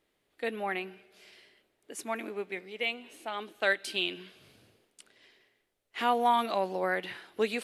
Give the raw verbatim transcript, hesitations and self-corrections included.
Good morning. This morning we will be reading Psalm thirteen. How long, O Lord, will you